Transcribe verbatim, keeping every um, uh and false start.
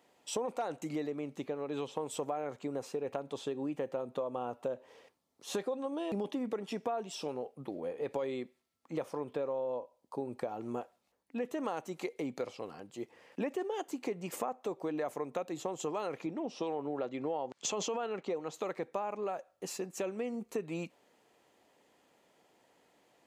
Sono tanti gli elementi che hanno reso Sons of Anarchy una serie tanto seguita e tanto amata. Secondo me i motivi principali sono due, e poi li affronterò con calma. Le tematiche e i personaggi. Le tematiche, di fatto, quelle affrontate in Sons of Anarchy, non sono nulla di nuovo. Sons of Anarchy è una storia che parla essenzialmente di